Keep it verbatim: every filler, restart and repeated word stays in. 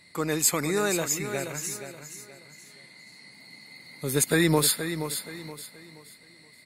Con el sonido de las cigarras nos despedimos.